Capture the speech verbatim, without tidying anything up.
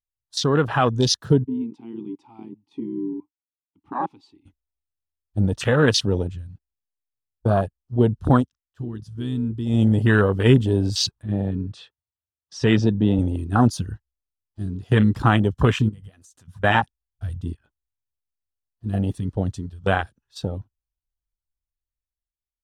sort of how this could be entirely tied to the prophecy and the terrorist religion that would point towards Vin being the hero of ages and Sazed being the announcer, and him kind of pushing against that idea and anything pointing to that. So